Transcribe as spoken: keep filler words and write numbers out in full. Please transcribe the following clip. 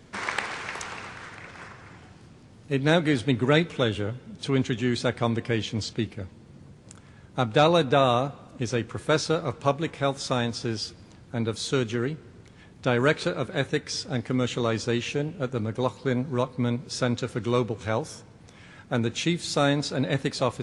It now gives me great pleasure to introduce our convocation speaker. Abdallah Dar is a professor of public health sciences and of surgery, director of ethics and commercialization at the McLaughlin Rockman Center for Global Health, and the chief science and ethics officer